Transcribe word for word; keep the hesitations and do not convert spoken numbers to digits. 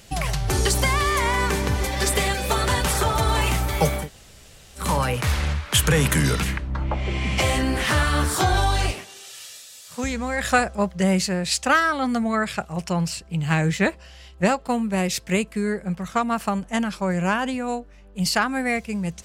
De stem, de stem van het Gooi. Op. Gooi. Spreekuur. N H Gooi. Goedemorgen op deze stralende morgen, althans in Huizen. Welkom bij Spreekuur, een programma van N H Gooi Radio in samenwerking met